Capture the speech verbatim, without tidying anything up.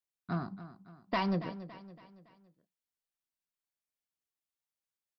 嗯，三个字。